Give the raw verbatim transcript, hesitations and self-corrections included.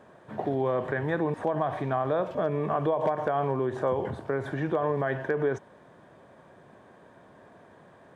cu premierul în forma finală. În a doua parte a anului sau spre sfârșitul anului mai trebuie